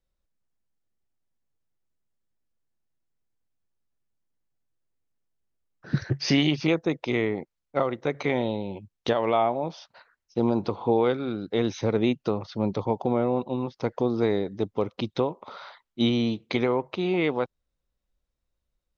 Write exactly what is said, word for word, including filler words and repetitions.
Sí, fíjate que ahorita que, que hablábamos, se me antojó el, el cerdito, se me antojó comer un- unos tacos de, de puerquito y creo que va